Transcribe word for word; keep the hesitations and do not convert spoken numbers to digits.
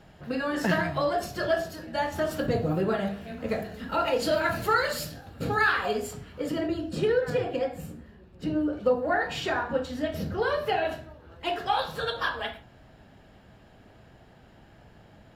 We're going to start. Oh, let's do, let's do, that's that's the big one. We want to. Okay. Okay. So our first prize is going to be two tickets to the workshop, which is exclusive and closed to the public.